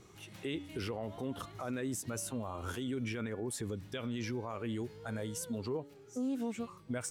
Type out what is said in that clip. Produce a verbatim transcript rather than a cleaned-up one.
Et je rencontre Anaïs Masson à Rio de Janeiro. C'est votre dernier jour à Rio. Anaïs, bonjour. Oui, bonjour. Merci.